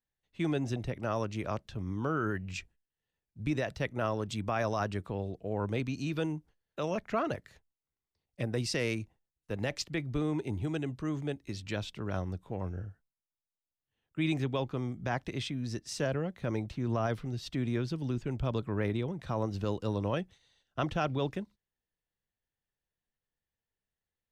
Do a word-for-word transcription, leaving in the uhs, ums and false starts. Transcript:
humans and technology ought to merge, be that technology biological or maybe even electronic. And they say the next big boom in human improvement is just around the corner. Greetings and welcome back to Issues, et cetera, coming to you live from the studios of Lutheran Public Radio in Collinsville, Illinois. I'm Todd Wilkin.